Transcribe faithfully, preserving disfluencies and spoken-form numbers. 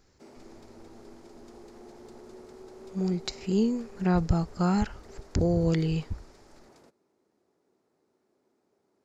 мультфильм робокар в поли